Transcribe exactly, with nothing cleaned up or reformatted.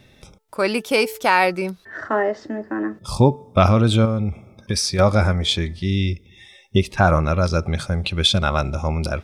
کلی کیف کردیم. خواهش میکنم. خب بهار جان، به سیاق همیشگی یک ترانه رو ازت میخوایم که به شنونده هامون در